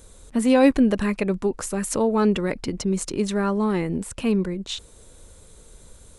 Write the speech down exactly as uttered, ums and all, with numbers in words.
As he opened the packet of books, I saw one directed to Mister Israel Lyons, Cambridge.